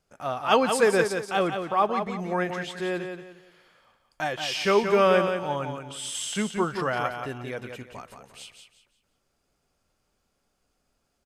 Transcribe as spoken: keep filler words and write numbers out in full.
Uh, I would, I would say, say this. this. I would, I would probably, probably be more interested, interested at Shogun, Shogun on Super Draft than the other two platforms.